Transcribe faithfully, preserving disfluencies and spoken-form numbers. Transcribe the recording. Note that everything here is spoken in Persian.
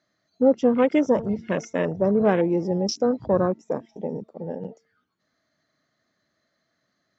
مورچه‌ها که ضعیف هستند ولی برای زمستان خوراک ذخیره می‌کنند.